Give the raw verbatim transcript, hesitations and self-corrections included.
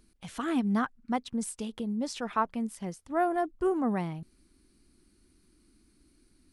If I am not much mistaken, Mister Hopkins has thrown a boomerang.